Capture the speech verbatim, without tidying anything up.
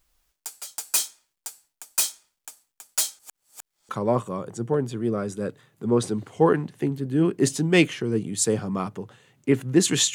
Halacha, it's important to realize that the most important thing to do is to make sure that you say hamapil. If this restriction